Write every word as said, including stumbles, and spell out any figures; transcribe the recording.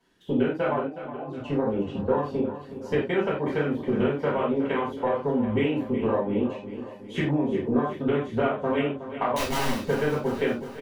Estudantes avaliam positivamente. Então, assim, setenta por cento dos estudantes avaliam que a nossa escola está bem estruturalmente. Segundo, os nossos estudantes também avaliam setenta por cento